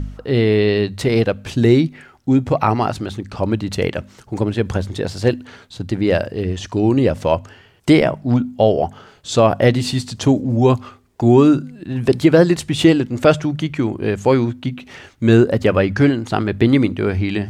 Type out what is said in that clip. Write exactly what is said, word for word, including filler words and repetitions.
øh, Teater Play ude på Amager, som er sådan en comedy-teater. Hun kommer til at præsentere sig selv, så det vil jeg øh, skåne jer for. Derudover, så er de sidste to uger gået, de har været lidt specielle. Den første uge gik jo, øh, forrige uge gik med, at jeg var i Køln sammen med Benjamin, det var hele